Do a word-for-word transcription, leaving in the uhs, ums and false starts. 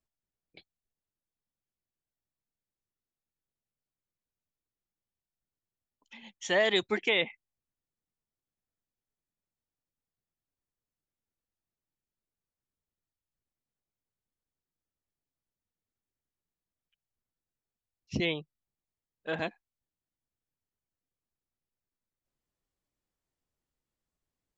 Sério? Por quê? Sim. Aham.